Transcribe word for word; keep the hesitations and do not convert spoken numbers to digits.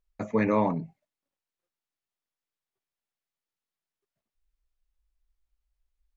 went on.